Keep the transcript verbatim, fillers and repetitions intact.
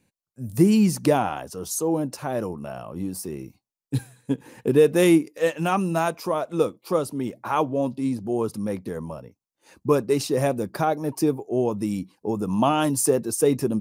these guys are so entitled now, you see, that they, and I'm not trying, look, trust me, I want these boys to make their money, but they should have the cognitive or the, or the mindset to say to them,